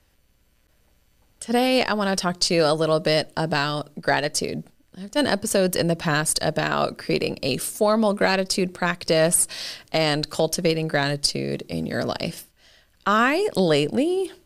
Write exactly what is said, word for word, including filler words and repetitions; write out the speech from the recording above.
Today, I want to talk to you a little bit about gratitude. I've done episodes in the past about creating a formal gratitude practice and cultivating gratitude in your life. I lately